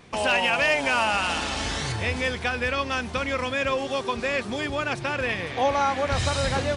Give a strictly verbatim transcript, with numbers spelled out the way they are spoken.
Saya, venga. En el Calderón, Antonio Romero, Hugo Condés, muy buenas tardes. Hola, buenas tardes, Gallego.